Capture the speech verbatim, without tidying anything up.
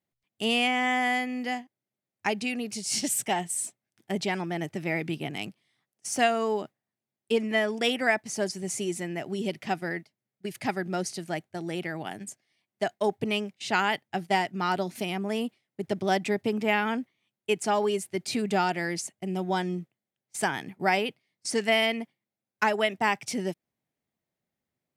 And I do need to discuss a gentleman at the very beginning. So in the later episodes of the season that we had covered, we've covered most of like the later ones. The opening shot of that model family with the blood dripping down, it's always the two daughters and the one son, right? So then I went back to the